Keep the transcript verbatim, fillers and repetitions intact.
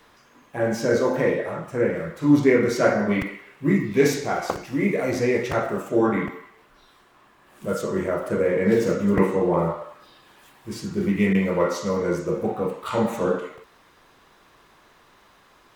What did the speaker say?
and says, okay, uh, today, on Tuesday of the second week, read this passage. Read Isaiah chapter forty. That's what we have today, and it's a beautiful one. This is the beginning of what's known as the Book of Comfort.